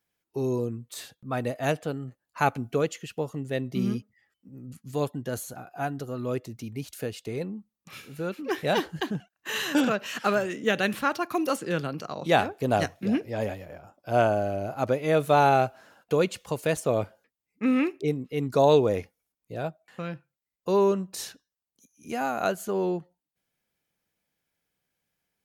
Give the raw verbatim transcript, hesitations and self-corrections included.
Und meine Eltern haben Deutsch gesprochen, wenn die mhm. wollten, dass andere Leute die nicht verstehen würden. Ja. Toll. Aber ja, dein Vater kommt aus Irland auch. Ja, ja? genau. Ja, mhm. ja, ja, ja. ja. Äh, aber er war Deutschprofessor mhm. in, in Galway. Ja. Toll. Und ja, also